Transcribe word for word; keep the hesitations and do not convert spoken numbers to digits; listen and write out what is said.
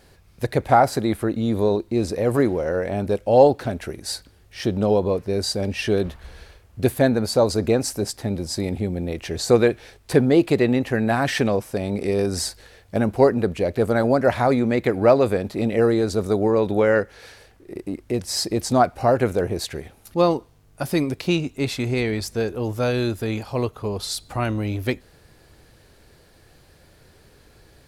the capacity for evil is everywhere, and that all countries should know about this and should defend themselves against this tendency in human nature. So that to make it an international thing is an important objective, and I wonder how you make it relevant in areas of the world where it's it's not part of their history. Well, I think the key issue here is that although the Holocaust's primary victim